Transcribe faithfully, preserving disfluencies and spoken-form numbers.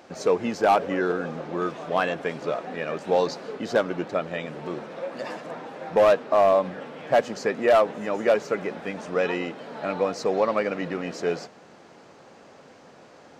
So he's out here and we're lining things up, you know, as well as he's having a good time hanging the booth. Yeah. But um, Patrick said, yeah, you know, we got to start getting things ready. And I'm going, so what am I going to be doing? He says,